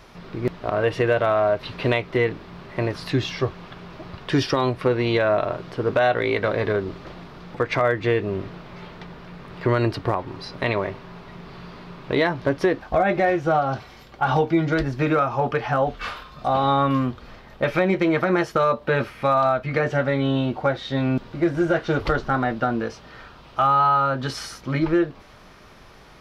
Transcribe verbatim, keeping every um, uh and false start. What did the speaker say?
You get, uh, they say that uh, if you connect it and it's too strong, too strong for the uh, to the battery, it'll it'll overcharge it and you can run into problems. Anyway, but yeah, that's it. All right, guys. Uh, I hope you enjoyed this video. I hope it helped. Um, if anything, if I messed up, if uh, if you guys have any questions, because this is actually the first time I've done this, uh, just leave it